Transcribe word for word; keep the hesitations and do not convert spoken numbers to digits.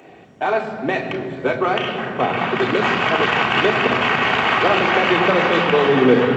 Alice Matthews, is that right? Fine. Is it Miss? Miss? Well, Miss Matthews, tell us first of all where you live.